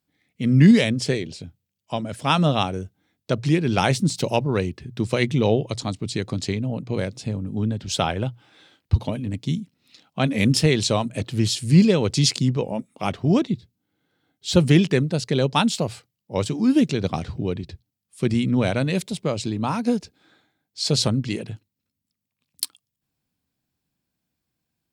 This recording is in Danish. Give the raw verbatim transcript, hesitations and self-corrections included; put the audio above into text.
en ny antagelse om, at fremadrettet, der bliver det license to operate. Du får ikke lov at transportere container rundt på verdenshavene, uden at du sejler på grøn energi. Og en antagelse om, at hvis vi laver de skibe om ret hurtigt, så vil dem, der skal lave brændstof, også udvikle det ret hurtigt. Fordi nu er der en efterspørgsel i markedet, så sådan bliver det.